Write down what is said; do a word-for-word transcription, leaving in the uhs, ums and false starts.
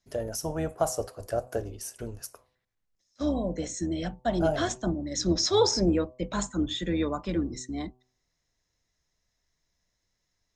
みたいな、そういうパスタとかってあったりするんですか？そうですね。やっぱりね、はい。パスタもね、そのソースによってパスタの種類を分けるんですね。